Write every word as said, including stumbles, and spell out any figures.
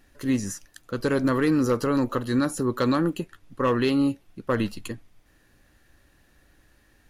кризис, который одновременно затронул координацию в экономике, управлении и политике.